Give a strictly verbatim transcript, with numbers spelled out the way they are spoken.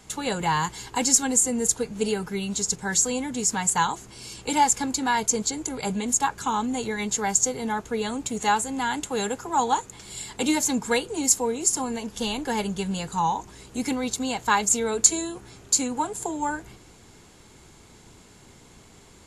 Toyota. I just want to send this quick video greeting just to personally introduce myself. It has come to my attention through Edmunds dot com that you're interested in our pre-owned two thousand nine Toyota Corolla. I do have some great news for you, so when you can, go ahead and give me a call. You can reach me at five zero two, two one four,